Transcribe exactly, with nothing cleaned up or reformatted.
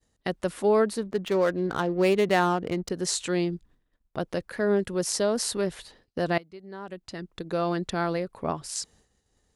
At the fords of the Jordan I waded out into the stream, but the current was so swift that I did not attempt to go entirely across.